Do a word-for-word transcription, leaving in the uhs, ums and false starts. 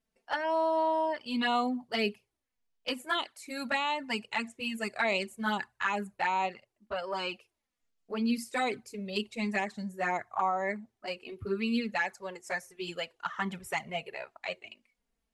uh, you know, like, it's not too bad. Like, X P is like, all right, it's not as bad, but like, when you start to make transactions that are like improving you, that's when it starts to be like one hundred percent negative, I think.